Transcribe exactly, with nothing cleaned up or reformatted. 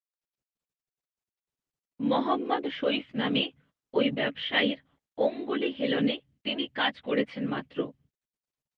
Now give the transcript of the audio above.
মোহাম্মদ শরীফ নামে ওই ব্যবসায়ীর অঙ্গুলি হেলনে তিনি কাজ করেছেন মাত্র।